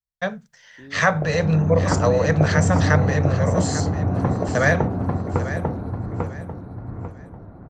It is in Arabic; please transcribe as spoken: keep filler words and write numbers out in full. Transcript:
حب ابن مرقس او ابن حسن حب ابن مرقس. تمام.